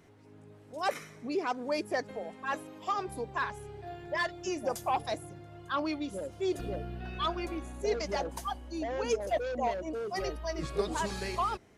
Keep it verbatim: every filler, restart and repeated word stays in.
What we have waited for has come to pass. That is the prophecy. And we receive yes. it. And we receive yes. it. That what we yes. waited yes. for in twenty twenty-two has come.